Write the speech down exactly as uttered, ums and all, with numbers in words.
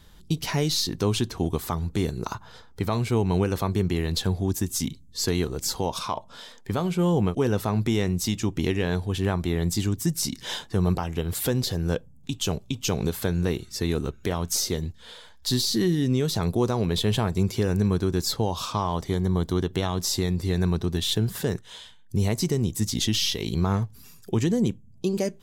一开始都是图个方便啦，比方说我们为了方便别人称呼自己，所以有了绰号，比方说我们为了方便记住别人或是让别人记住自己，所以我们把人分成了一种一种的分类，所以有了标签。只是你有想过，当我们身上已经贴了那么多的绰号，贴了那么多的标签，贴了那么多的身份，你还记得你自己是谁吗？我觉得你应该